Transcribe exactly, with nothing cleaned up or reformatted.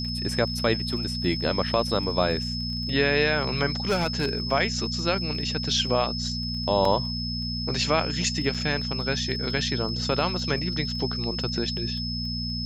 es gab zwei Editionen deswegen, einmal schwarz und einmal weiß. Ja, ja, und mein Bruder hatte weiß sozusagen und ich hatte schwarz. Oh. Und ich war richtiger Fan von Reshi- Reshiram. Das war damals mein Lieblings-Pokémon tatsächlich.